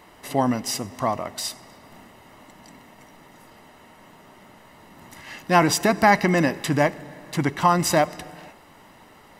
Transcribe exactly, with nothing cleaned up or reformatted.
performance of products. Now, to step back a minute to that to the concept